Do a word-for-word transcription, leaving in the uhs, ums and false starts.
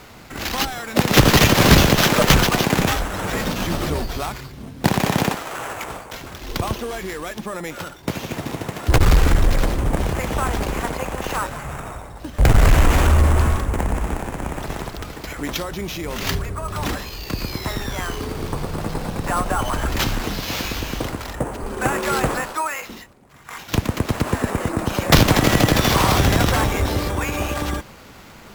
Fired an stupid old clock. Bouncer right here, right in front of me. They spotted me. I'm taking a shot. Recharging shield. We've got company. Enemy down. Down that one. Bad guys, let's do this!